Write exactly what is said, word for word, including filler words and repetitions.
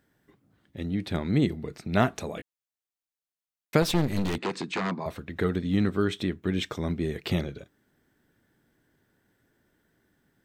And you tell me what's not to like. A professor in India gets a job offer to go to the University of British Columbia, Canada.